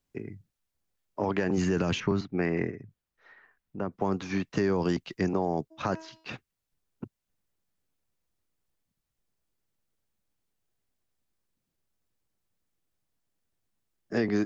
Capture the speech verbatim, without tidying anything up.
et organiser la chose, mais d'un point de vue théorique et non pratique. Ex-